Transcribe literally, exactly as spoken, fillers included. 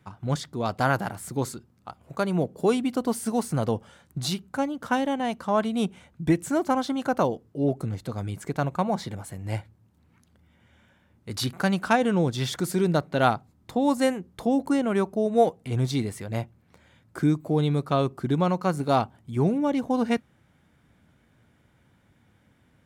あもしくはダラダラ過ごす、あ他にも恋人と過ごすなど実家に帰らない代わりに別の楽しみ方を多くの人が見つけたのかもしれませんね。実家に帰るのを自粛するんだったら当然遠くへの旅行も エヌジー ですよね。空港に向かう車の数がよんわりほど減っ